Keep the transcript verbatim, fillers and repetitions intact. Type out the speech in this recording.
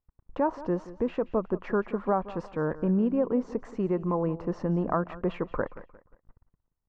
Justus, Bishop of the Church of Rochester, immediately succeeded Mellitus in the archbishopric.